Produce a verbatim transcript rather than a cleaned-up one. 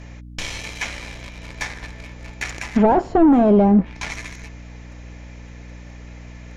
Ваша Неля.